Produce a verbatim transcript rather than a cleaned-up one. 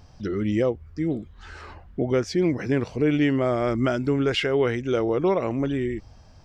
دعوا ليا وكالسين وحدين اخرين اللي ما, ما عندهم لا شواهد لا والو، راه هما اللي